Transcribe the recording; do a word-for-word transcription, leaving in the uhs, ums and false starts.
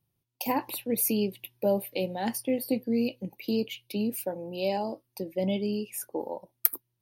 Capps received both a master's degree and PhD from Yale Divinity School.